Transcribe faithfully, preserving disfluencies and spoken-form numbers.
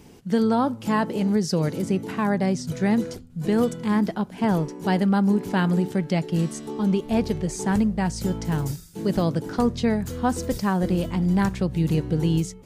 The Log Cabin Inn Resort is a paradise dreamt, built and upheld by the Mahmood family for decades on the edge of the San Ignacio town. With all the culture, hospitality and natural beauty of Belize,